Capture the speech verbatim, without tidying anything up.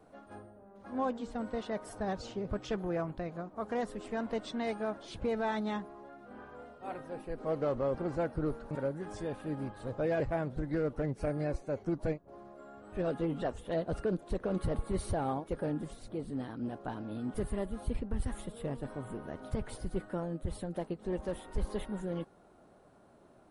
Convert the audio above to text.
Młodzi są też jak starsi, potrzebują tego okresu świątecznego, śpiewania. Bardzo się podobał, to za krótko. Tradycja się liczy. To ja jechałem z drugiego końca miasta tutaj. Przychodzę już zawsze, odkąd te koncerty są, te koncerty wszystkie znam na pamięć. Te tradycje chyba zawsze trzeba zachowywać. Teksty tych koncertów są takie, które też, też coś mówią.